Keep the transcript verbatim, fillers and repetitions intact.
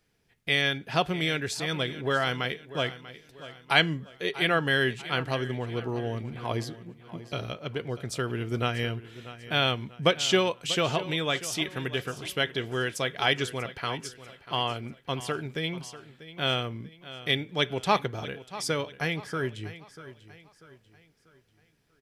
and helping me understand like where I might like I'm in our marriage. I'm probably the more liberal, and Holly's uh, a bit more conservative than I am. Um, but she'll she'll help me like see it from a different perspective, where it's like I just want to pounce on on certain things, um, and like we'll talk about it. So I encourage you.